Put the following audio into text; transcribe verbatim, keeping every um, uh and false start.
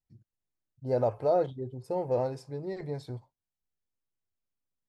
Il y a la plage, il y a tout ça, on va aller se baigner, bien sûr.